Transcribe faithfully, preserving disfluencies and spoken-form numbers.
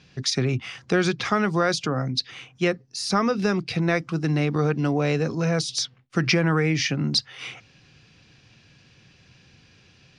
York City, there's a ton of restaurants, yet some of them connect with the neighborhood in a way that lasts for generations.